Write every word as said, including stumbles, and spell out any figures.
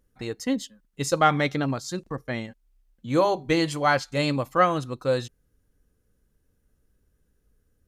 the attention. It's about making them a super fan. You'll binge watch Game of Thrones because